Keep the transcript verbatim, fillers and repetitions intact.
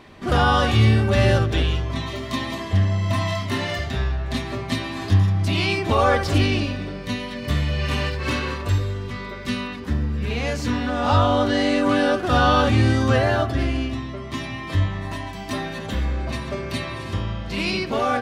all you will be. Deportee is all they will call you will be. Deportee.